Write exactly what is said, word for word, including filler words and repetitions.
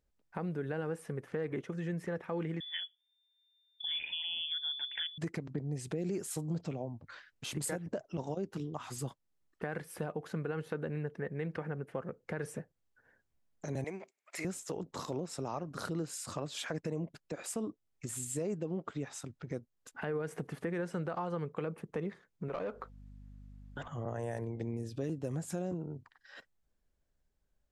الحمد لله. انا بس متفاجئ، شفت جون سينا تحول هيل. دي كانت بالنسبة لي صدمة العمر. مش دي كارثه، مصدق لغاية اللحظة. كارثه اقسم بالله، مش مصدق ان انت نمت واحنا بنتفرج. كارثه. أنا نمت يا اسطى، قلت خلاص العرض خلص، خلاص مفيش حاجة تانية ممكن تحصل. ازاي ده ممكن يحصل بجد؟ ايوه يا اسطى، بتفتكر اصلا ده اعظم انقلاب في التاريخ من رايك؟ آه يعني بالنسبة لي ده مثلا